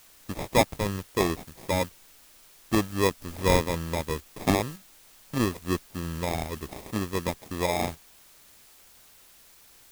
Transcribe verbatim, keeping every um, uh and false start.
to stop on the first start. Good luck to drive another ten. Here's fifty now, the silver doctor.